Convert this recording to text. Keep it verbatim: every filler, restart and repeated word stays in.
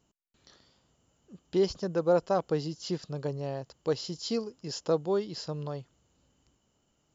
Песня доброта позитив нагоняет, посетил и с тобой и со мной.